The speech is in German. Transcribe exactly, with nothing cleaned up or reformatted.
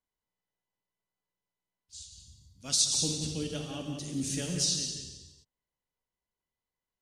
Was kommt heute Abend im Fernsehen?